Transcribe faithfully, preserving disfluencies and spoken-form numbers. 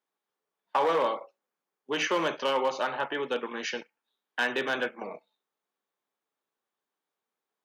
However, Vishwamitra was unhappy with the donation and demanded more.